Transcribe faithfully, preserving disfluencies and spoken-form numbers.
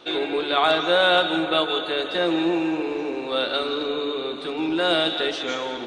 العذاب بغتة وأنتم لا تشعرون